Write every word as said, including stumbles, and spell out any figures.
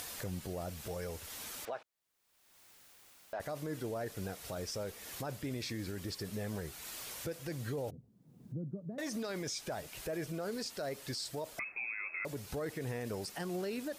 fucking blood boiled. Like, I've moved away from that place, so my bin issues are a distant memory. But the gore, the gore that is no mistake. That is no mistake to swap with broken handles and leave it